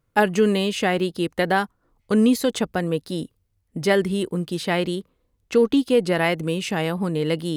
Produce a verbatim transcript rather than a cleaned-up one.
ارجن نے شاعری کی ابتدا انیس سو چھپن میں کی جلد ہی ان کی شاعری چوٹی کے جرائد میں شائع ہونے لگی ۔